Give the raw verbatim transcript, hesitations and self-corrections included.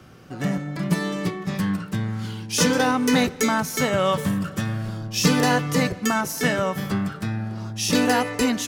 Then, should I make myself? Should I take myself? Should I pinch